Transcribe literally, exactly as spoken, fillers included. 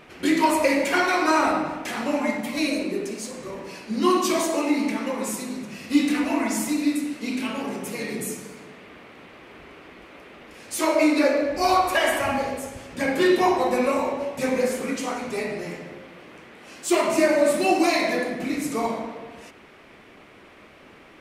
Because a carnal man cannot retain the things of God. Not just only he cannot receive it, he cannot receive it, he cannot retain it. So in the Old Testament, the people of the Lord, they were spiritually dead men. So there was no way they could please God.